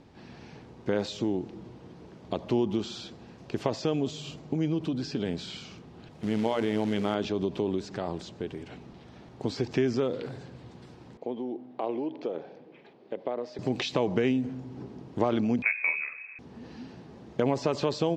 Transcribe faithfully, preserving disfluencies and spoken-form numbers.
Peço a todos que façamos um minuto de silêncio, em memória em homenagem ao doutor Luiz Carlos Pereira. Com certeza, quando a luta é para se conquistar o bem, vale muito. É uma satisfação